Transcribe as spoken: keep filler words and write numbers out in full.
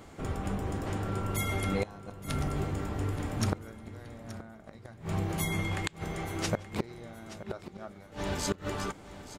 Lên cái, cái đa thị ngân